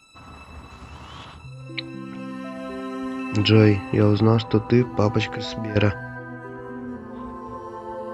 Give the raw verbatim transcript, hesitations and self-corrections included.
джой я узнал что ты папочка сбера